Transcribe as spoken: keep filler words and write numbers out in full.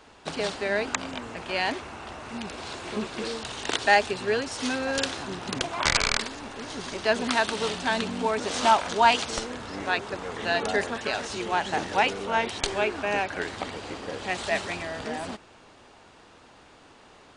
Tailsbury, again. Back is really smooth. It doesn't have the little tiny pores. It's not white like the, the turkey tail. So you want that white flesh, the white back, pass that ringer around.